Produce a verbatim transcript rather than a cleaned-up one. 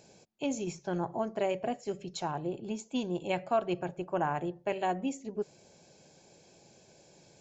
Esistono, oltre ai prezzi ufficiali, listini e accordi particolari per la distribuzione